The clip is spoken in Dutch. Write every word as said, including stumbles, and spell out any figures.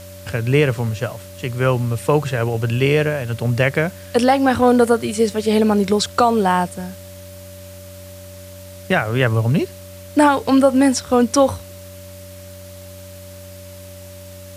het leren voor mezelf. Dus ik wil me focus hebben op het leren en het ontdekken. Het lijkt mij gewoon dat dat iets is wat je helemaal niet los kan laten. Ja, ja waarom niet? Nou, omdat mensen gewoon toch